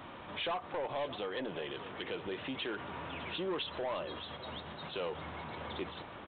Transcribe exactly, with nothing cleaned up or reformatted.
ShockPro hubs are innovative because they feature fewer splines. So it's